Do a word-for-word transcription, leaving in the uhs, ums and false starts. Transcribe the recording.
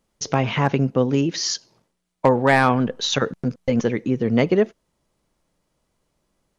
by having beliefs around certain things that are either negative